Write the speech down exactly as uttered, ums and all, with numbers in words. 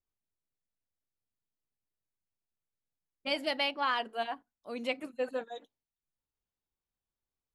Bez bebek vardı. Oyuncak kız bez bebek.